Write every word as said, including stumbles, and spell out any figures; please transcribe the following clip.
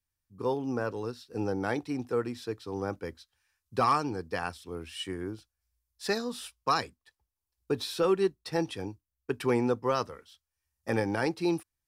gold medalist in the nineteen thirty-six Olympics, donned the Dassler's shoes, sales spiked, but so did tension between the brothers. And in nineteen